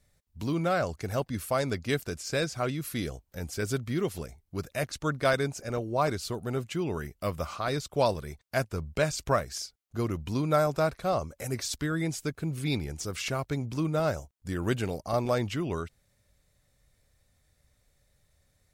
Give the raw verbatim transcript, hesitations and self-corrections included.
Blue Nile can help you find the gift that says how you feel and says it beautifully, with expert guidance and a wide assortment of jewelry of the highest quality at the best price. Go to Blue Nile dot com and experience the convenience of shopping Blue Nile, the original online jeweler.